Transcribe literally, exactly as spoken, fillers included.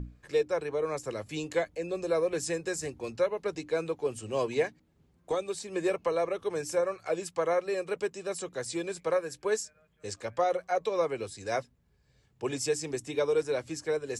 Arribaron hasta la finca en donde el adolescente se encontraba platicando con su novia, cuando sin mediar palabra comenzaron a dispararle en repetidas ocasiones para después escapar a toda velocidad. Policías investigadores de la Fiscalía del Estado